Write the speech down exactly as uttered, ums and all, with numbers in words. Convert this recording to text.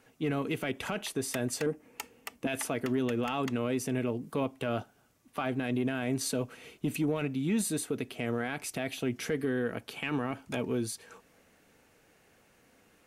you know, if I touch the sensor, that's like a really loud noise, and it'll go up to five ninety-nine. So if you wanted to use this with a camera axe to actually trigger a camera that was